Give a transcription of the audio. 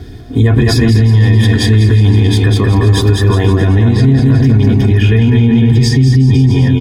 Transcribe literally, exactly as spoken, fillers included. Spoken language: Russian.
Я присоединяюсь к заявлению, с которым выступила Индонезия от имени движения неприсоединения.